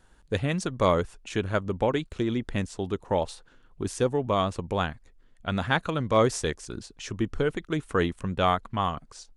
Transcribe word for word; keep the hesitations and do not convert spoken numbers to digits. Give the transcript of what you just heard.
The hands of both should have the body clearly penciled across with several bars of black, and the hackle in both sexes should be perfectly free from dark marks.